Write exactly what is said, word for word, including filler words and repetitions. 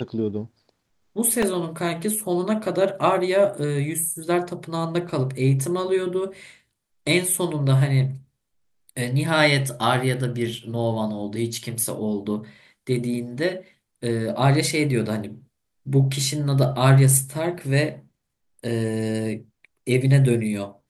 takılıyordu. Bu sezonun kanki sonuna kadar Arya e, Yüzsüzler Tapınağı'nda kalıp eğitim alıyordu. En sonunda hani e, nihayet Arya'da bir no one oldu, hiç kimse oldu dediğinde e, Arya şey diyordu hani bu kişinin adı Arya Stark ve e, evine dönüyor.